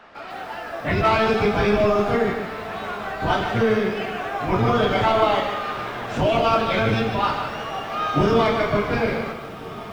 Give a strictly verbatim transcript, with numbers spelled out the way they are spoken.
இரண்டாயிரத்தி பதினோருக்குள் பத்து முன்னூறு மெகாவாட் சோலார் எனர்ஜி பார்க் உருவாக்கப்பட்டு